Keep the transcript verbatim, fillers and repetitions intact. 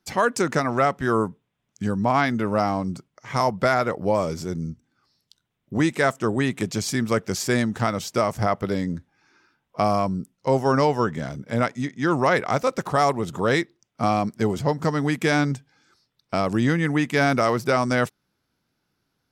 it's hard to kind of wrap your your mind around how bad it was. And week after week, it just seems like the same kind of stuff happening um, over and over again. And I, you, you're right. I thought the crowd was great. Um, it was homecoming weekend, uh, reunion weekend. I was down there.